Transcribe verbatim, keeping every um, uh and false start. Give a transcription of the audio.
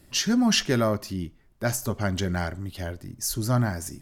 چه مشکلاتی دست و پنجه نرم می‌کردی سوزان عزیز؟